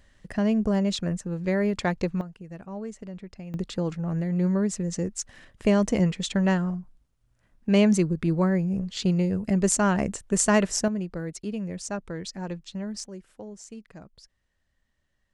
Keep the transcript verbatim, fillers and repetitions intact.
The cunning blandishments of a very attractive monkey that always had entertained the children on their numerous visits failed to interest her now. Mamsie would be worrying, she knew, and besides, the sight of so many birds eating their suppers out of generously full seed cups